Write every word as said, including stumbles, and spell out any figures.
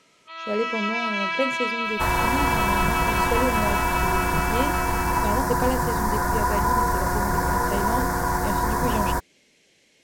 Je suis allée pendant, heu, en pleine saison des pluies, normalement j'y suis allée au mois de juillet. Normalement c'est pas la saison des pluies à Bali, mais c'est la saison des pluies en Thaïlande et ensuite du coup j'ai enchaîné